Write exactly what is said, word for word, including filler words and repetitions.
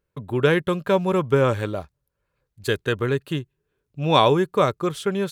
ଗୁଡ଼ାଏ ଟଙ୍କା ମୋର ବ୍ୟୟ ହେଲା, ଯେତେବେଳେ କି ମୁଁ ଆଉ ଏକ ଆକର୍ଷଣୀୟ